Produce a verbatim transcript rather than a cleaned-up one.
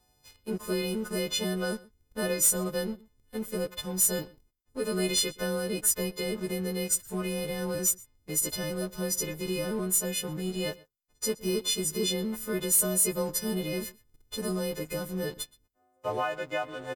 including Claire Chandler, Larry Sullivan, and Philip Thompson, with a leadership ballot expected within the next forty-eight hours. Mister Taylor posted a video on social media to pitch his vision for a decisive alternative to the Labor government. The Labor government